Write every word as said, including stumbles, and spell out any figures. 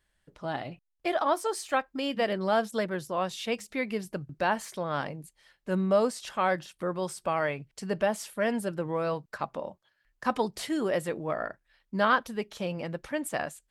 play. It also struck me that in Love's Labour's Lost, Shakespeare gives the best lines, the most charged verbal sparring to the best friends of the royal couple. Couple two, as it were, not to the king and the princess,